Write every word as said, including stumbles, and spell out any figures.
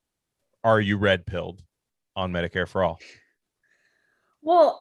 are you red pilled on Medicare for all? Well,